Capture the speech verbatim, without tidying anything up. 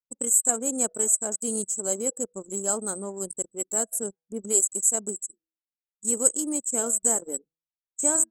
представление о происхождении человека и повлиял на новую интерпретацию библейских событий. Его имя Чарльз Дарвин. Чарльз